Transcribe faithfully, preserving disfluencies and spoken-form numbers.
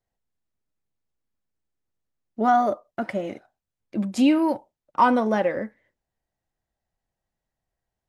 Well, okay. Do you on the letter,